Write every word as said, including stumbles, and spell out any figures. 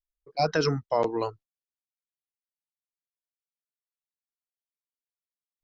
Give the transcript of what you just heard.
Rugat és un poble.